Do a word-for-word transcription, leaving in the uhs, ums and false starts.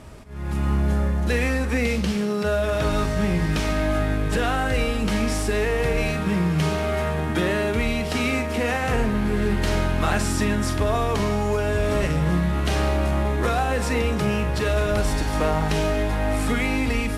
Living, He loved me. Dying, He saved me. Buried, He carried my sins far away. Rising, He justified. Freely